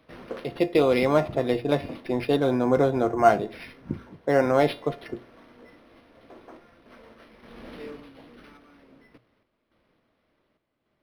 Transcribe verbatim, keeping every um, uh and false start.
Este teorema establece la existencia de los números normales, pero no es constructivo.